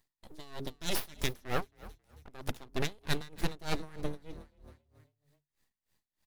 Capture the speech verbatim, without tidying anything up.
the, the basic info about the company, and then kind of dive more into the details.